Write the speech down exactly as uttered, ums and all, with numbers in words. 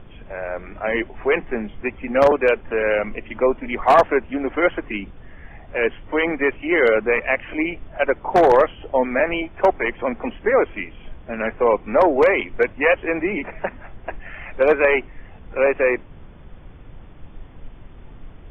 Um, I, for instance, did you know that um, if you go to the Harvard University, uh, spring this year, they actually had a course on many topics on conspiracies. And I thought, no way, but yes, indeed. there is a, there is a